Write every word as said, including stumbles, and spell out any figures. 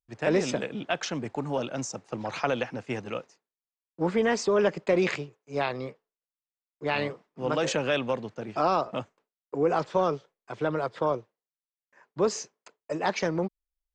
بالتالي الاكشن بيكون هو الانسب في المرحله اللي احنا فيها دلوقتي. وفي ناس تقول لك التاريخي يعني يعني آه. والله مت... شغال برضه التاريخي. اه, آه. والاطفال، افلام الاطفال. بص الاكشن ممكن